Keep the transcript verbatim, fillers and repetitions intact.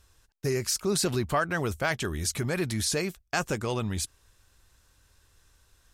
They exclusively partner with factories committed to safe, ethical, and responsible